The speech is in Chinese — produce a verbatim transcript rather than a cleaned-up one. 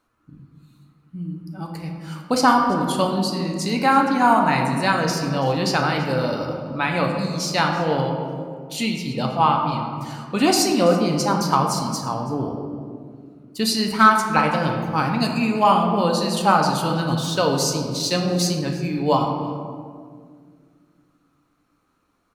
嗯，OK，我想要补充是，其实刚刚提到奶子这样的形容，我就想到一个蛮有意象或具体的画面。我觉得性有一点像潮起潮落，就是它来得很快，那个欲望或者是 Charles 说的那种兽性、生物性的欲望，